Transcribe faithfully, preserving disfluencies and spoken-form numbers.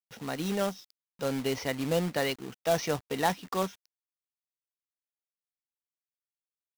marinos, donde se alimenta de crustáceos pelágicos